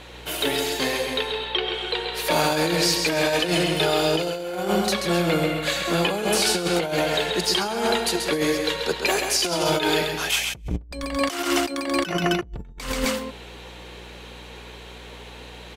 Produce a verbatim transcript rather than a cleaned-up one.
Fire spreading all around my room. My world's so bright, it's hard to breathe, but that's alright. Hush.